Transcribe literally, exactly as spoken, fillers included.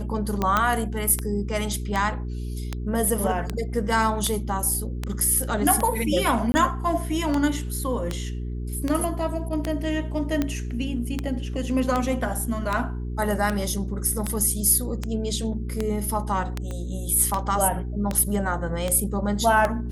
controlar e parece que querem espiar, mas a Claro. verdade é que dá um jeitaço, porque se, olha, Não sinceramente, confiam, não confiam nas pessoas. Senão não estavam com, tanta- com tantos pedidos e tantas coisas, mas dá um jeitaço, não dá? olha, dá mesmo, porque se não fosse isso, eu tinha mesmo que faltar, e, e se faltasse, Claro, não recebia nada, não é? Assim, pelo menos claro.